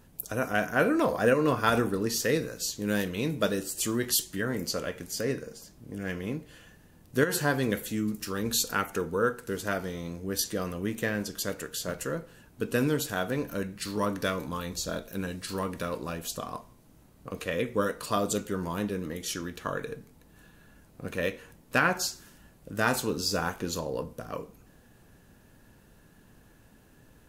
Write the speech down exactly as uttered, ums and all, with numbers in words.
I don't, I, I don't know. I don't know how to really say this. You know what I mean? But it's through experience that I could say this. You know what I mean? There's having a few drinks after work. There's having whiskey on the weekends, et cetera, et cetera. But then there's having a drugged out mindset and a drugged out lifestyle. Okay? Where it clouds up your mind and makes you retarded. Okay? That's, that's what Zach is all about.